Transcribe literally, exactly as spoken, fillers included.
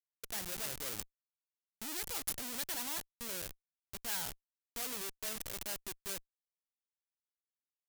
Cambio, bueno, y una cosa, es una caraja, eh, o sea, Hollywood, pues, o sea, tipo,